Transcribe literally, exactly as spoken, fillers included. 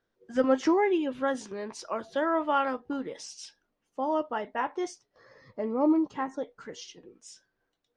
The majority of residents are Theravada Buddhists, followed by Baptist and Roman Catholic Christians.